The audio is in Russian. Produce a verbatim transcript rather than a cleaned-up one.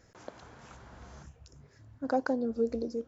а как оно выглядит